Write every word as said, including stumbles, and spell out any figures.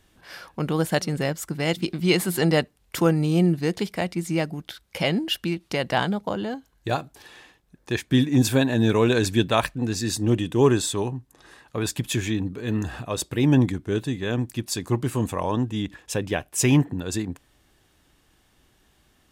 Und Doris hat ihn selbst gewählt. Wie, wie ist es in der Tourneenwirklichkeit, die Sie ja gut kennen? Spielt der da eine Rolle? Ja, der spielt insofern eine Rolle, als wir dachten, das ist nur die Doris so. Aber es gibt zum Beispiel in, in, aus Bremen gebürtig, ja, gibt es eine Gruppe von Frauen, die seit Jahrzehnten, also im